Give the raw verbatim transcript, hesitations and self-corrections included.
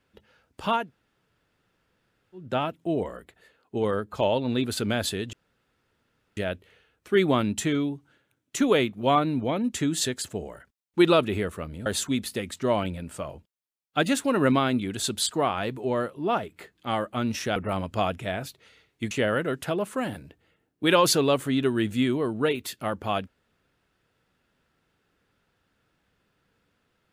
pod dot org, or call and leave us a message at three one two, two eight one, one two six four. We'd love to hear from you. Our sweepstakes drawing info. I just want to remind you to subscribe or like our Unshadowed Drama podcast. You can share it or tell a friend. We'd also love for you to review or rate our podcast.